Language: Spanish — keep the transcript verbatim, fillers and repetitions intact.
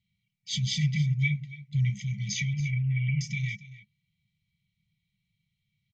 Su sitio web con información y una lista de